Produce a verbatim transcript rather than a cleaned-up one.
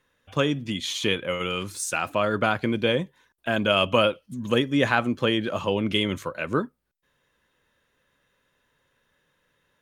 played the shit out of Sapphire back in the day, and uh, but lately I haven't played a Hoenn game in forever.